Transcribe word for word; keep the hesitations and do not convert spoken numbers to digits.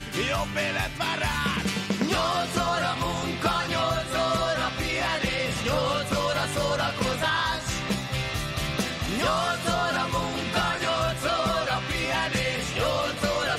Jobb élet vár rád! Nyolc óra munka, nyolc óra pihenés, nyolc óra szórakozás. Nyolc óra munka, nyolc óra pihenés, nyolc óra